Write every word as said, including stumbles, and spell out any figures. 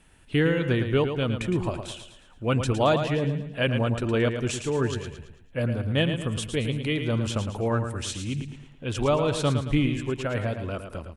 Here they built them two huts, one to lodge in and one to lay up their stores in. And the men from Spain gave them some corn for seed, as well as some peas which I had left them.